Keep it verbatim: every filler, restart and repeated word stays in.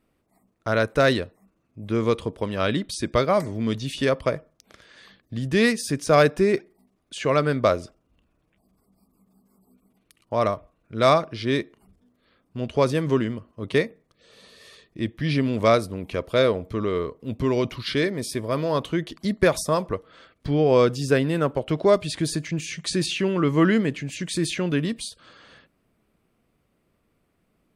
à la taille de votre première ellipse, c'est pas grave, vous modifiez après. L'idée, c'est de s'arrêter sur la même base. Voilà. Là, j'ai mon troisième volume, ok? Et puis, j'ai mon vase. Donc, après, on peut le, on peut le retoucher. Mais c'est vraiment un truc hyper simple pour euh, designer n'importe quoi, puisque c'est une succession, le volume est une succession d'ellipses.